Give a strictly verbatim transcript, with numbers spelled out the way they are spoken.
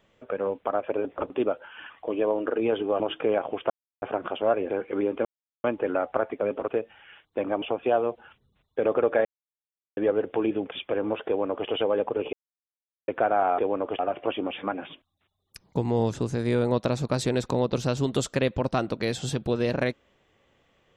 pero para hacer deportiva conlleva un riesgo, vamos que ajustar las franjas horarias. Evidentemente, en la práctica de deporte tengamos asociado, pero creo que debe haber pulido. Esperemos que bueno que esto se vaya a corregir de cara a, que, bueno, que a las próximas semanas. Como sucedió en otras ocasiones con otros asuntos, ¿cree, por tanto, que eso se puede re